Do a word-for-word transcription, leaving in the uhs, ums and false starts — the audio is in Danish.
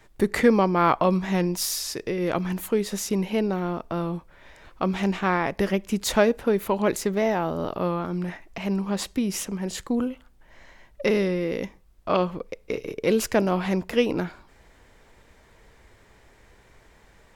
bekymre mig om, hans, øh, om han fryser sine hænder, og om han har det rigtige tøj på i forhold til vejret, og om han nu har spist, som han skulle. Øh, og øh, elsker, når han griner.